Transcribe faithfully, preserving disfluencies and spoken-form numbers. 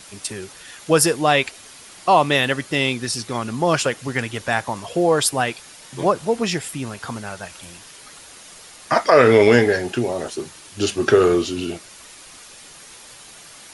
to? Was it like, oh man, everything, this is going to mush, like we're going to get back on the horse? Like, what what was your feeling coming out of that game? I thought it was going to win game two, honestly, just because